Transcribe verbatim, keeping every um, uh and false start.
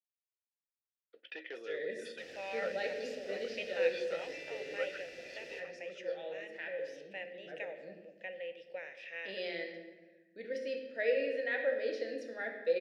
A particularly distinct Your life is finished ไป today ต่างเนาะ ต่อไป right. เดี๋ยวมุกจะพาไปชมบ้านโฮสต์แฟมิลี่เก่าของมุกกันเลยดีกว่าค่ะ And we'd receive praise and affirmations from our favorite